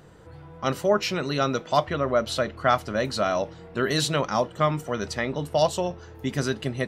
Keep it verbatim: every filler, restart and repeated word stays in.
Unfortunately, on the popular website Craft of Exile, there is no outcome for the Tangled fossil because it can hit